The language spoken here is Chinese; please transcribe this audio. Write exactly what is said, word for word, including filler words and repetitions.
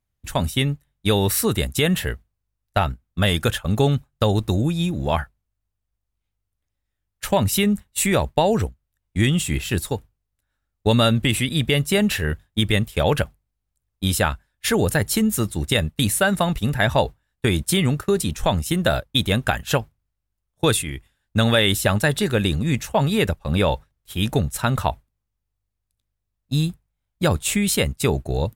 创新有四点坚持，但每个成功都独一无二。创新需要包容，允许试错。我们必须一边坚持一边调整。以下是我在亲自组建第三方平台后对金融科技创新的一点感受，或许能为想在这个领域创业的朋友提供参考。一、要曲线救国。